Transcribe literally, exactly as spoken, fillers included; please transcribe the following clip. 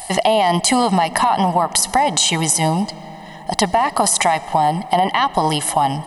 Give Anne two of my cotton warp spreads, she resumed, a tobacco stripe one and an apple leaf one.